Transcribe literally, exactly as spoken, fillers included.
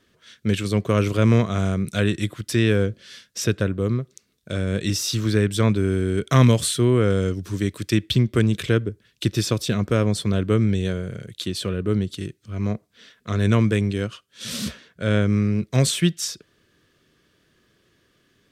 Mais je vous encourage vraiment à, à aller écouter euh, cet album. Euh, et si vous avez besoin d'un morceau, euh, vous pouvez écouter Pink Pony Club, qui était sorti un peu avant son album, mais euh, qui est sur l'album et qui est vraiment un énorme banger. Euh, ensuite,